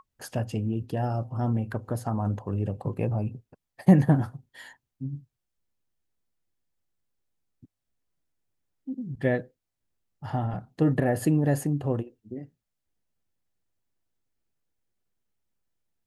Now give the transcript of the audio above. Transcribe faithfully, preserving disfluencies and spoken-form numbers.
Extra चाहिए क्या? आप हाँ मेकअप का सामान थोड़ी रखोगे भाई। है ना? ड्रे हाँ तो ड्रेसिंग व्रेसिंग थोड़ी है।